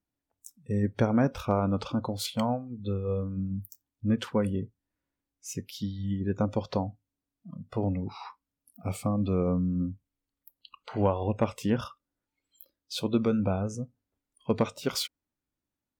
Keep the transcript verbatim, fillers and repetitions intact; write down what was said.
et permettre à notre inconscient de nettoyer ce qui est important pour nous, afin de pouvoir repartir sur de bonnes bases, repartir sur